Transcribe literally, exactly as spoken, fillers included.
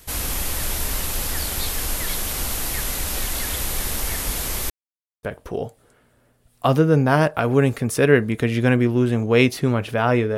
Pool. Other than that, I wouldn't consider it because you're going to be losing way too much value there.